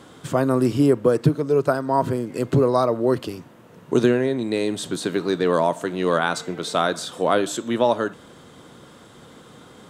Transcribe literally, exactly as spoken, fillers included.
finally here, but it took a little time off and, and put a lot of work in. Were there any names specifically they were offering you or asking besides? We've all heard